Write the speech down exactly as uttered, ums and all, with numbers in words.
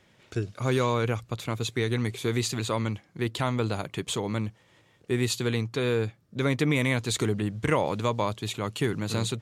har jag rappat framför spegeln mycket, så jag visste väl så, men vi kan väl det här typ så, men vi visste väl inte, det var inte meningen att det skulle bli bra, det var bara att vi skulle ha kul, men sen mm. så